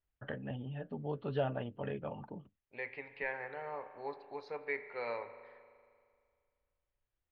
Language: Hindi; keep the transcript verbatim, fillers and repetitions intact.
इम्पोर्टेंट नहीं है तो वो तो जाना ही पड़ेगा उनको। लेकिन क्या है ना, वो वो सब एक